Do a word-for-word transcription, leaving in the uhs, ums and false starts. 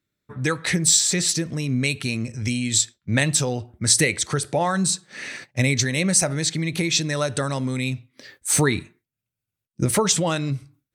they're consistently making these mental mistakes. Chris Barnes and Adrian Amos have a miscommunication. They let Darnell Mooney free. The first one,